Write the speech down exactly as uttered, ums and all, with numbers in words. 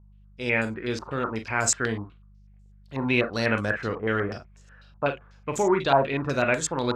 and is currently pastoring in the Atlanta metro area. But before we dive into that, I just want to look